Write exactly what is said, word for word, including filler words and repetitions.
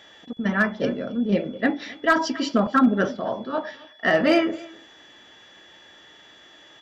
Bunu merak ediyorum diyebilirim. Biraz çıkış noktam burası oldu. Ve